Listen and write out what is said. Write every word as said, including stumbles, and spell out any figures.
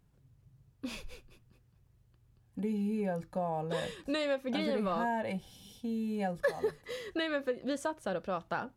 Det är helt galet. Nej, men för grejen alltså, det var... Det här är helt galet. Nej, men för vi satt så här och pratade.